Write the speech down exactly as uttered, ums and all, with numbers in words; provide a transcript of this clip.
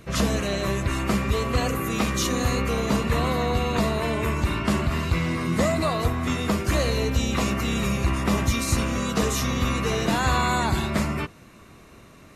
I miei nervi cedono, non ho più crediti, oggi si deciderà.